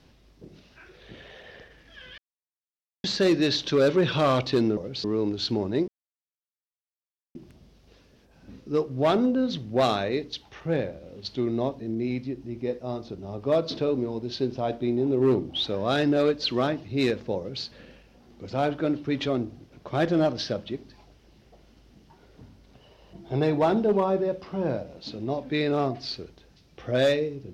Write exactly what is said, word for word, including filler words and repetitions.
I say this to every heart in the room this morning that wonders why its prayers do not immediately get answered. Now, God's told me all this since I've been in the room, so I know it's right here for us, because I was going to preach on quite another subject. And they wonder why their prayers are not being answered. Prayed and